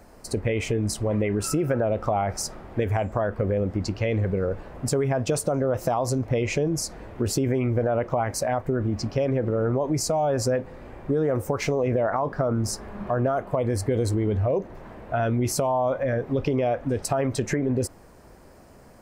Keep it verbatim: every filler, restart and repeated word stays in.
to patients when they receive venetoclax, they've had prior covalent B T K inhibitor. And so we had just under a thousand patients receiving venetoclax after a B T K inhibitor. And what we saw is that really, unfortunately, their outcomes are not quite as good as we would hope. Um, we saw, uh, looking at the time to treatment